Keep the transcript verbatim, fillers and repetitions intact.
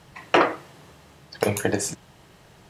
Wait for this.